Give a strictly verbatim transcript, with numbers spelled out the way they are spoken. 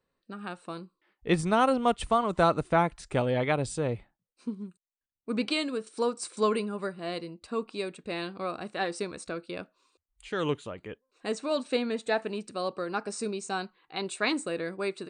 not have fun. It's not as much fun without the facts, Kelly, I gotta say. We begin with floats floating overhead in Tokyo, Japan. Or I, th- I assume it's Tokyo. Sure looks like it. As world-famous Japanese developer Nakasumi-san and translator wave to the